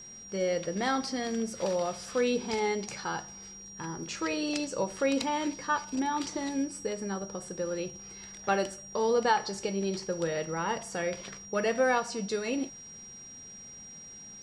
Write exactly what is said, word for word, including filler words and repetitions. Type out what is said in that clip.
the, the mountains, or freehand cut um, trees, or freehand cut mountains. There's another possibility. But it's all about just getting into the word, right? So whatever else you're doing,